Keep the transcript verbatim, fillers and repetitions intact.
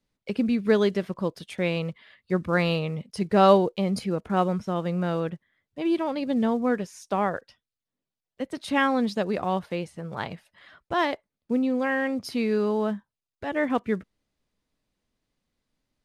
it can be really difficult to train your brain to go into a problem-solving mode. Maybe you don't even know where to start. It's a challenge that we all face in life. But when you learn to better help your